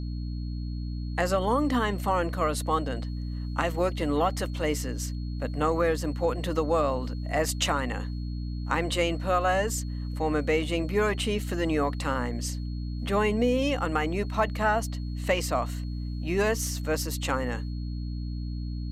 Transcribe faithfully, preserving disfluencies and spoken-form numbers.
As a long-time foreign correspondent, I've worked in lots of places, but nowhere as important to the world as China. I'm Jane Perlez, former Beijing bureau chief for the New York Times. Join me on my new podcast, Face Off, U S versus China.